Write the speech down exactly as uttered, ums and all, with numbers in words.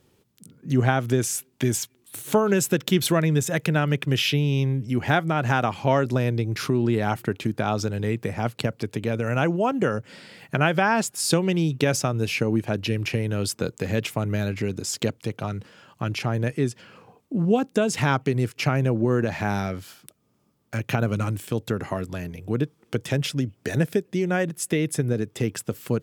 you have this this furnace that keeps running this economic machine. You have not had a hard landing truly after two thousand eight. They have kept it together. And I wonder, and I've asked so many guests on this show, we've had James Chanos, the, the hedge fund manager, the skeptic on, on China, is what does happen if China were to have a kind of an unfiltered hard landing? Would it potentially benefit the United States in that it takes the foot